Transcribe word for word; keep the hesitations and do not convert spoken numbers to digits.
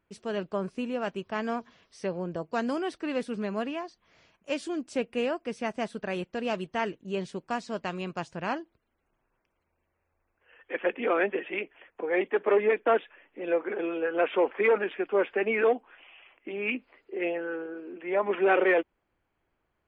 obispo del Concilio Vaticano segundo. Cuando uno escribe sus memorias, ¿es un chequeo que se hace a su trayectoria vital y, en su caso, también pastoral? Efectivamente, sí, porque ahí te proyectas en, lo que, en las opciones que tú has tenido y, en, digamos, la realidad